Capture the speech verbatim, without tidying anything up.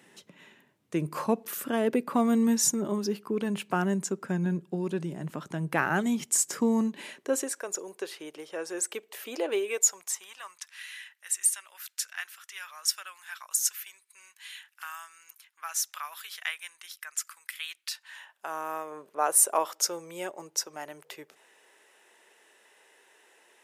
den Kopf frei bekommen müssen, um sich gut entspannen zu können, oder die einfach dann gar nichts tun. Das ist ganz unterschiedlich. Also es gibt viele Wege zum Ziel und es ist dann oft einfach die Herausforderung herauszufinden, ähm, was brauche ich eigentlich ganz konkret, äh, was auch zu mir und zu meinem Typ